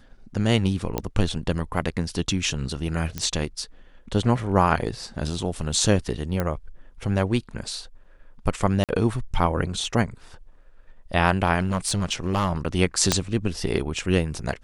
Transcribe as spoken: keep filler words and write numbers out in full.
The main evil of the present democratic institutions of the United States does not arise, as is often asserted in Europe, from their weakness, but from their overpowering strength, and I am not so much alarmed at the excessive liberty which reigns in that